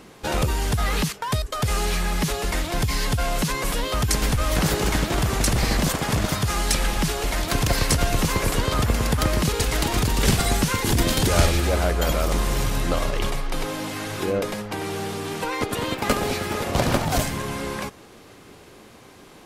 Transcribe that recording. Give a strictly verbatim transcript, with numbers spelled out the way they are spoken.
High ground on him. Nice. Yeah.